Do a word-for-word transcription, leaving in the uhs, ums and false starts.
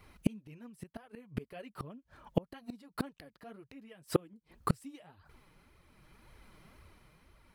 ᱤᱧ ᱫᱤᱱᱟᱹᱢ ᱥᱮᱛᱟᱜ ᱨᱮ ᱵᱮᱠᱟᱨᱤ ᱠᱷᱚᱱ ᱚᱴᱟᱝ ᱦᱤᱡᱩᱜ ᱠᱟᱱ ᱴᱟᱴᱠᱟ ᱨᱩᱴᱤ ᱨᱮᱭᱟᱜ ᱥᱚᱧ ᱠᱩᱥᱤᱭᱟᱜᱼᱟ ᱾